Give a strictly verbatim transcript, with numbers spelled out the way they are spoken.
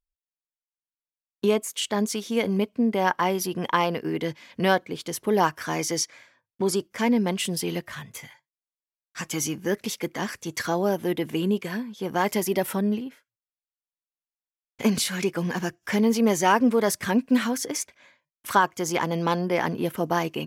Jetzt stand sie hier inmitten der eisigen Einöde nördlich des Polarkreises, wo sie keine Menschenseele kannte. Hatte sie wirklich gedacht, die Trauer würde weniger, je weiter sie davonlief? »Entschuldigung, aber können Sie mir sagen, wo das Krankenhaus ist?« fragte sie einen Mann, der an ihr vorbeiging.